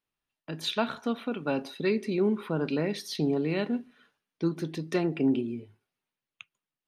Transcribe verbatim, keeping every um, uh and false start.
It slachtoffer waard freedtejûn foar it lêst signalearre doe't er te tanken gie.